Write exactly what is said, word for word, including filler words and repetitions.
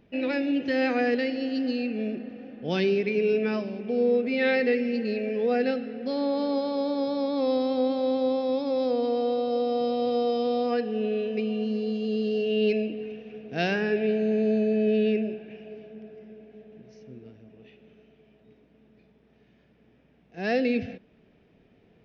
أنعمت عليهم غير المغضوب عليهم ولا الضالين آمين. بسم الله الرحمن الرحيم. ألف